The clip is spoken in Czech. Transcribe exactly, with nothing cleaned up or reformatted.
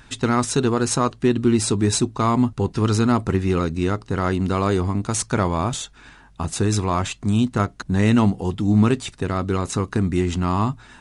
čtrnáct set devadesát pět byly Soběsukám potvrzena privilegia, která jim dala Johanka Skravař. A co je zvláštní, tak nejenom odúmrť, která byla celkem běžná,